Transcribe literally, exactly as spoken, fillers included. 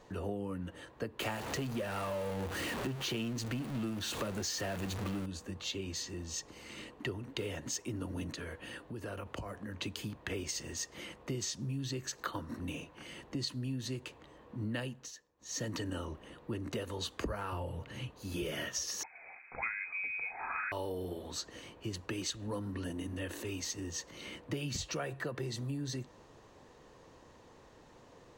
the horn, the cat to yowl, the chains beat loose by the savage blues that chases. Don't dance in the winter without a partner to keep paces. This music's company, this music, night's sentinel when devils prowl. Yes. Owls, his bass rumbling in their faces. They strike up his music.